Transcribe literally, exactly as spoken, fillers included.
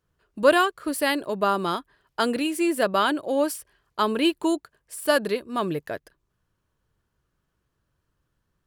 Barack Hussain Obama انگریزی زبان اوس امریکہُک صدرِ مملکت۔